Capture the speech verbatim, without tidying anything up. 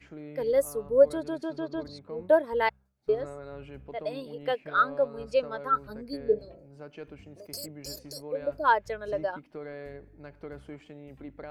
कल्ह हाँ, सुबुह जो पोइ जो जॾहिं जो जो जो सिंगापुर निकम, स्कूटर हलाए to वियसि znamená, že potom तॾहिं u हिक nich कांग eh, मुंहिंजे मथां nastává हंगी také ॾिनो začiatočnícke chyby, že si zvolia उॿिका अचण लॻा cesty, ktoré, na ktoré sú ešte není pripravení.